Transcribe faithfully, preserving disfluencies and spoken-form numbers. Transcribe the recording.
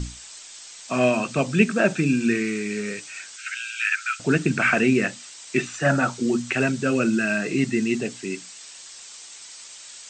اه طب ليك بقى في ال في المأكولات البحرية، السمك والكلام ده، ولا ايه دنيتك فيه؟